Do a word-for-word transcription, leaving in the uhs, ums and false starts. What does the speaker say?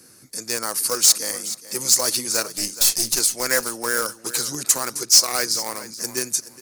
And then our first game, it was like he was at a beach. He just went everywhere because we were trying to put size on him. And then